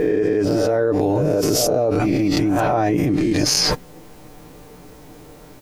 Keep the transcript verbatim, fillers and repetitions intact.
is desirable as a sub-high impedance.